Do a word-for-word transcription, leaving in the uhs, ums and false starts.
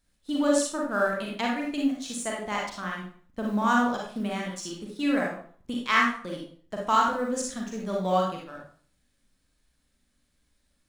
He was for her, in everything that she said at that time, the model of humanity, the hero, the athlete, the father of his country, the lawgiver.